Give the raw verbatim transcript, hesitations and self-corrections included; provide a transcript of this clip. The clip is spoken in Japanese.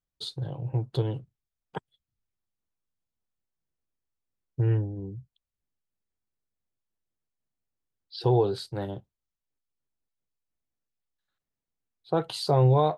ですね。本当に。うん。そうですね。さきさんは